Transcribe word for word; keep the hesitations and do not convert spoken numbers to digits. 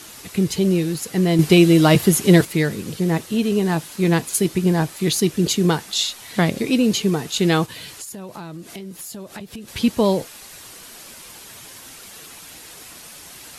continues, and then daily life is interfering. You're not eating enough. You're not sleeping enough. You're sleeping too much. Right. You're eating too much, you know. So, um, and so I think people